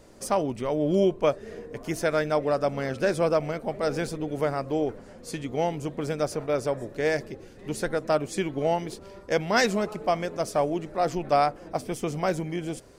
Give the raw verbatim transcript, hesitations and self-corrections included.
Saúde, o U P A, que será inaugurado amanhã às dez horas da manhã, com a presença do governador Cid Gomes, o presidente da Assembleia Zé Albuquerque, do secretário Ciro Gomes. É mais um equipamento da saúde para ajudar as pessoas mais humildes.